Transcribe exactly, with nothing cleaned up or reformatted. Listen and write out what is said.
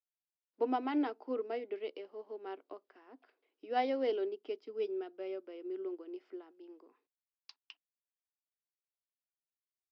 Boma ma Nakuru mayudore e hoho mar okak ywayo welo nikech winy mabeyo beyo miluongo ni flamingo.